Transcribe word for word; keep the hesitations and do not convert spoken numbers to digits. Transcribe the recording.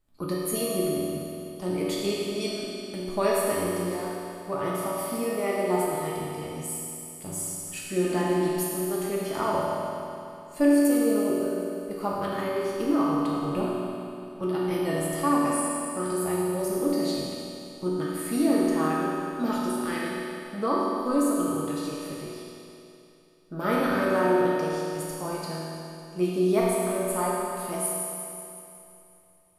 oder zehn Minuten, dann entsteht wie ein Polster in dir, wo einfach viel mehr Gelassenheit in dir ist. Das spüren deine Liebsten natürlich auch. fünfzehn Minuten bekommt man eigentlich immer unter, oder? Und am Ende des Tages macht es einen großen Unterschied. Und nach vielen Tagen macht es einen noch größeren Unterschied für dich. Meine Einladung an dich ist heute, lege jetzt einen Zeitpunkt fest,